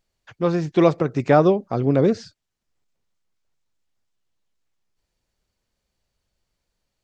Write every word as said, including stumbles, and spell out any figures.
No sé si tú lo has practicado alguna vez.